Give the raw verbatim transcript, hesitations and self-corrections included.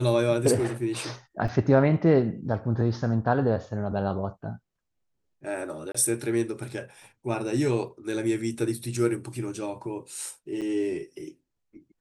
No, vai avanti, scusa, finisci. Effettivamente, dal punto di vista mentale, deve essere una bella botta. Eh no, deve essere tremendo perché, guarda, io nella mia vita di tutti i giorni un pochino gioco e,